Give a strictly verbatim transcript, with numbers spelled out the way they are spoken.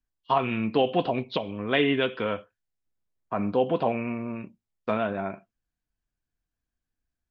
很多不同种类的歌，很多不同怎么讲，